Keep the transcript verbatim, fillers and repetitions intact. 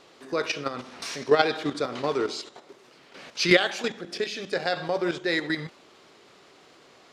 reflection on and gratitudes on mothers. She actually petitioned to have Mother's Day removed